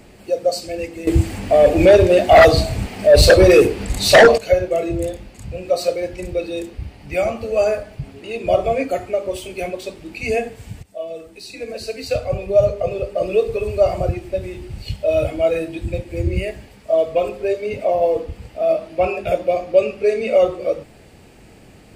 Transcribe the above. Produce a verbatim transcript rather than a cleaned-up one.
या दस महीने की उम्र में आज सवेरे साउथ खैरबाड़ी में उनका सवेरे तीन बजे देहांत हुआ है। ये मर्मान्वित घटना को सुन के हम लोग सब दुखी है और इसीलिए मैं सभी से अनुरोध अनुरोध करूंगा, हमारे जितने भी आ, हमारे जितने प्रेमी हैं, वन प्रेमी और वन वन प्रेमी और